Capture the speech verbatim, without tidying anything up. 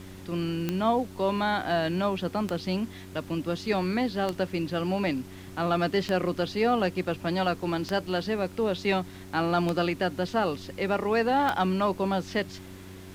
un nou coma nou setanta-cinc, la puntuació més alta fins al moment. En la mateixa rotació, l'equip espanyol ha començat la seva actuació en la modalitat de salts. Eva Rueda, amb nou coma setze